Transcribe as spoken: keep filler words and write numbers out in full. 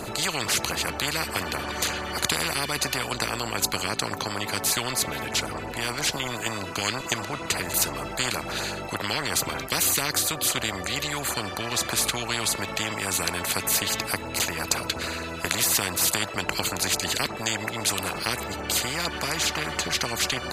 Regierungssprecher Bela Ander. Aktuell arbeitet er unter anderem als Berater und Kommunikationsmanager. Wir erwischen ihn in Bonn im Hotelzimmer. Bela, guten Morgen erstmal. Was sagst du zu dem Video von Boris Pistorius, mit dem er seinen Verzicht erklärt hat? Er liest sein Statement offensichtlich ab. Neben ihm so eine Art Ikea-Beistelltisch. Darauf steht